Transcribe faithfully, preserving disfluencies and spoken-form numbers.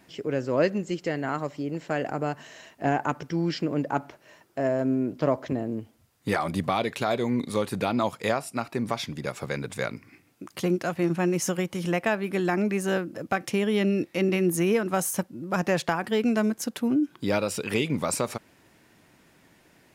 oder sollten sich danach auf jeden Fall aber äh, abduschen und abtrocknen. Ja, und die Badekleidung sollte dann auch erst nach dem Waschen wieder verwendet werden. Klingt auf jeden Fall nicht so richtig lecker. Wie gelangen diese Bakterien in den See und was hat der Starkregen damit zu tun? Ja, das Regenwasser